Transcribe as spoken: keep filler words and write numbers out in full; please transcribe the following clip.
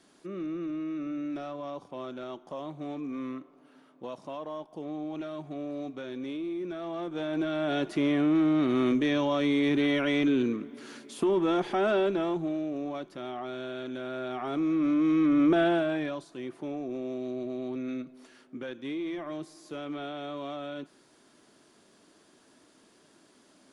وخلقهم وخرقوا له بنين وبنات بغير علم سبحانه وتعالى عما يصفون بديع السماوات